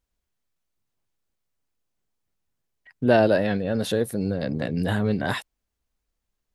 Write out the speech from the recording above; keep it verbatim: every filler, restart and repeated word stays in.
لا لا، يعني انا شايف ان إن- انها من